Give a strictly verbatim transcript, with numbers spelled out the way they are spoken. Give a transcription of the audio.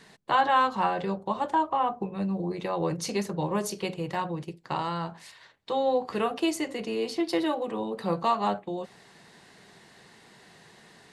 따라가려고 하다가 보면 오히려 원칙에서 멀어지게 되다 보니까 또 그런 케이스들이 실제적으로 결과가 또